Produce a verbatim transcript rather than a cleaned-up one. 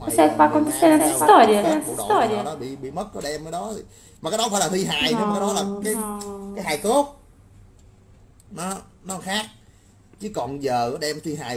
Sẽ vai acontecer nessa história, nessa história. Nó bị bị mất cái đem cái đó, mà cái đó phải là thi hài, nhưng mà cái đó là cái cái hài cốt, nó nó khác, chứ còn giờ đem thi hài